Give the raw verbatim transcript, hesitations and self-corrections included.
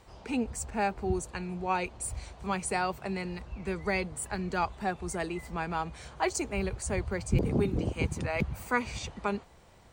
pinks, purples and whites for myself, and then the reds and dark purples I leave for my mum. I just think they look so pretty. A bit windy here today. Fresh bunch